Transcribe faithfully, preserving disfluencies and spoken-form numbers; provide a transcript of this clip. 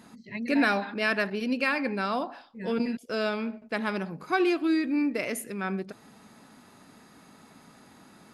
dich eingeladen Genau, haben. mehr oder weniger, genau. Ja. Und ähm, dann haben wir noch einen Collie-Rüden, der ist immer mit